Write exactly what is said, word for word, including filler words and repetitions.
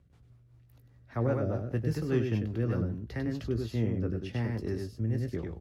However, the disillusioned villain tends to assume that the chance is minuscule.